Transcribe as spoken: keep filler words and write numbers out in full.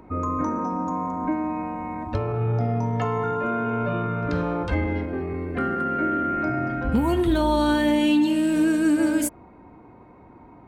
Muốn lội như